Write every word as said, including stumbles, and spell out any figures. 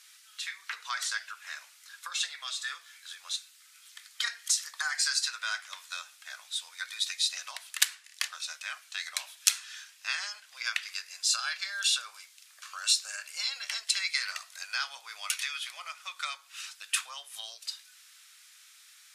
to the PySector panel. First thing you must do is we must get access to the back of the panel. So what we got to do is take a standoff, press that down, take it off, and we have to get inside here. So we press that in and take it up. And now what we want to do is we want to hook up the twelve volt